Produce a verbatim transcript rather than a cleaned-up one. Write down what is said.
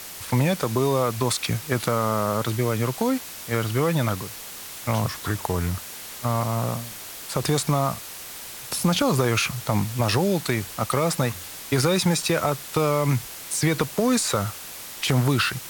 У меня это было доски. Это разбивание рукой и разбивание ногой. Вот. Прикольно. Соответственно, сначала сдаешь там на желтый, на красный. И в зависимости от э, цвета пояса, чем выше,